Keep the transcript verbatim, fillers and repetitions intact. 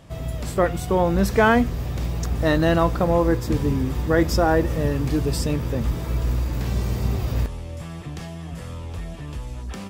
start installing this guy, and then I'll come over to the right side and do the same thing.